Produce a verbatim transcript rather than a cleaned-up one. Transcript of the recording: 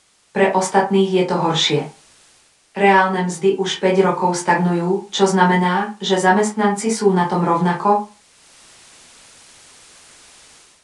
Pre ostatných je to horšie. Reálne mzdy už päť rokov stagnujú, čo znamená, že zamestnanci sú na tom rovnako,